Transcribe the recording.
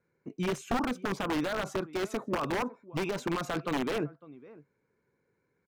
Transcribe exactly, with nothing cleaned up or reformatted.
Y es su responsabilidad hacer que ese jugador llegue a su más alto nivel.